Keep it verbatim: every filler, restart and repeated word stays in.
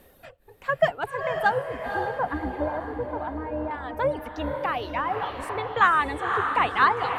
ถ้าเกิดว่าฉันเป็นเจ้าหญิงฉันไม่เสิร์ฟอาหารทะเลฉันจะเสิร์ฟอะไรอ่ะเจ้าหญิงจะกินไก่ได้เหรอฉันเป็นปลานะฉันกินไก่ได้เหรอ